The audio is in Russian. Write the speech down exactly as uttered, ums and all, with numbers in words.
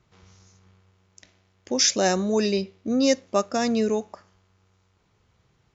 пошлая молли нет пока не рок